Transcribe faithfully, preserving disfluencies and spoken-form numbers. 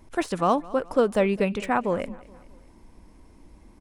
First of all, what clothes are you going to travel in?